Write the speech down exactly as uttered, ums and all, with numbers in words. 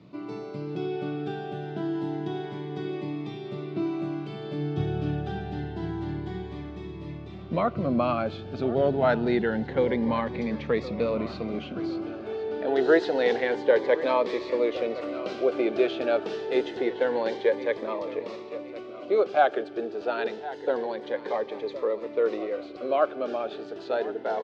Markem-Imaje is a worldwide leader in coding, marking, and traceability solutions. And we've recently enhanced our technology solutions with the addition of H P thermal inkjet technology. Hewlett-Packard's been designing thermal inkjet cartridges for over thirty years, and Markem-Imaje is excited about